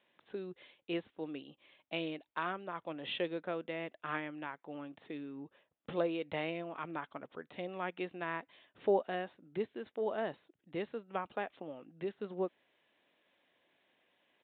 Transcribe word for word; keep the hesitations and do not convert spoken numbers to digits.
to is for me. And I'm not going to sugarcoat that. I am not going to play it down. I'm not going to pretend like it's not for us. This is for us. This is my platform. This is what